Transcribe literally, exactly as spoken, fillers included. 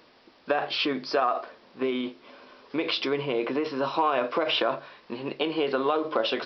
that shoots up the mixture in here, because this is a higher pressure, and in here is a low pressure.